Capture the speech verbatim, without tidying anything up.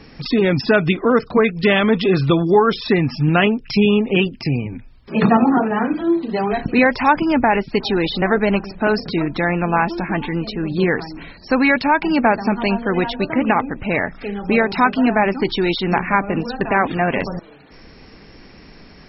C N said the earthquake damage is the worst since nineteen eighteen. We are talking about a situation never been exposed to during the last one hundred two years. So we are talking about something for which we could not prepare. We are talking about a situation that happens without notice.